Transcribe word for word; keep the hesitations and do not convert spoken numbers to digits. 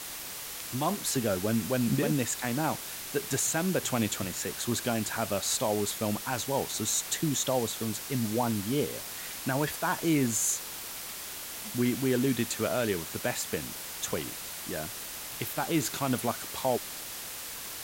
months ago when when, yeah. when this came out, that December twenty twenty-six was going to have a Star Wars film as well. So it's two Star Wars films in one year. Now, if that is, we, we alluded to it earlier with the Bespin tweet, yeah. If that is kind of like a part